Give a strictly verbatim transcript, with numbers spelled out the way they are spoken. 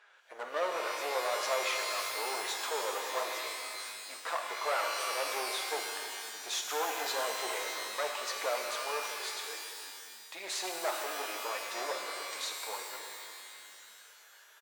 In the moment of realization, after all his toil and waiting, you cut the ground from under his feet, and destroy his ideas and make his gains worthless to him. Do you see nothing that he might do under the disappointment?